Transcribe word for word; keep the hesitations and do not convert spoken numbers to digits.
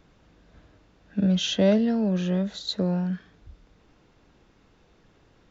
мишеля уже все